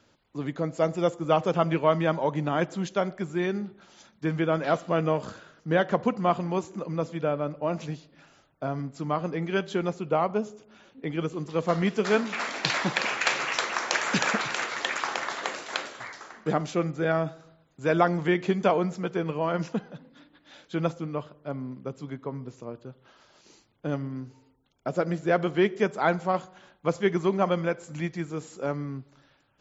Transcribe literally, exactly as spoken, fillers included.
So wie Konstanze das gesagt hat, haben die Räume ja im Originalzustand gesehen, den wir dann erstmal noch mehr kaputt machen mussten, um das wieder dann ordentlich ähm, zu machen. Ingrid, schön, dass du da bist. Ingrid ist unsere Vermieterin. Wir haben schon einen sehr, sehr langen Weg hinter uns mit den Räumen. Schön, dass du noch ähm, dazu gekommen bist heute. Ähm, es hat mich sehr bewegt jetzt einfach, was wir gesungen haben im letzten Lied, dieses, ähm,